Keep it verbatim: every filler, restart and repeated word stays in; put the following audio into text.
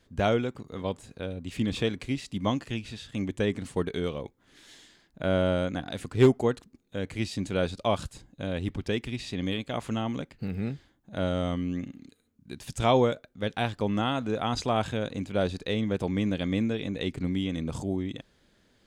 duidelijk wat uh, die financiële crisis, die bankencrisis, ging betekenen voor de euro. Uh, nou, even heel kort, uh, crisis in tweeduizend acht, uh, hypotheekcrisis in Amerika voornamelijk. Mm-hmm. Um, het vertrouwen werd eigenlijk al na de aanslagen in tweeduizend één werd al minder en minder in de economie en in de groei.